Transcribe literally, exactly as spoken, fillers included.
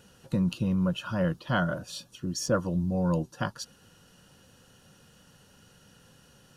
Second came much higher tariffs through several moral tax.